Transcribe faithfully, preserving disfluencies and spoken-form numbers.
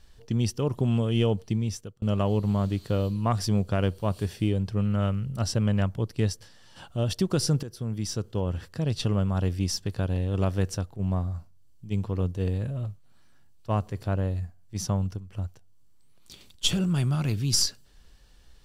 Optimistă, oricum e optimistă până la urmă, adică maximul care poate fi într-un asemenea podcast. Știu că sunteți un visător. Care e cel mai mare vis pe care îl aveți acum, dincolo de toate care vi s-au întâmplat? Cel mai mare vis?